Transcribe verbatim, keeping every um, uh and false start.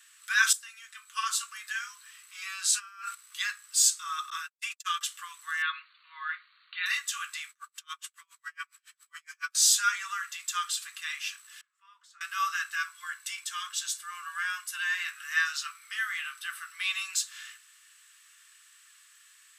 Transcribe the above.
best thing you can possibly do is uh, get uh, a detox program, or get into a detox program where you have cellular detoxification. Folks, I know that that word detox is thrown around today, and it has a myriad of different meanings.